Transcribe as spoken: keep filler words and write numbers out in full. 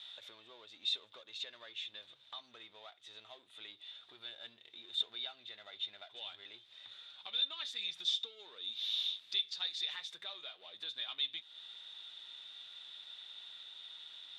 a film as well, was that you sort of got this generation of unbelievable actors, and hopefully with a, a sort of a young generation of actors, Quite. really. I mean, the nice thing is the story dictates it has to go that way, doesn't it? I mean. Be